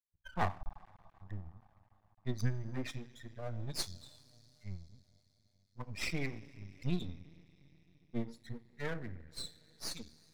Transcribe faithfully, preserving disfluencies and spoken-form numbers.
Huh. Is in relation to Dionysus, A, what machine D is to Aries, C.